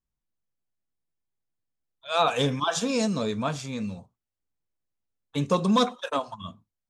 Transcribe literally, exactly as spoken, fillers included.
Ah, eu imagino, eu imagino. Tem toda uma trama.